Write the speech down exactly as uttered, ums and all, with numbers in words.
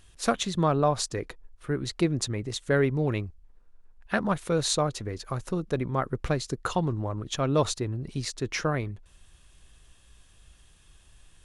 Such is my last stick, for it was given to me this very morning. At my first sight of it, I thought that it might replace the common one which I lost in an Easter train.